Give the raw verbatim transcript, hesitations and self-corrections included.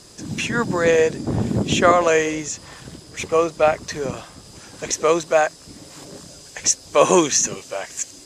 Purebred Charolais exposed back to a exposed back exposed to effect.